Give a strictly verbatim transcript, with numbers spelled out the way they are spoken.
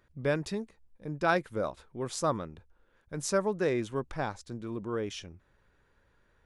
Bentinck and Dykvelt were summoned, and several days were passed in deliberation.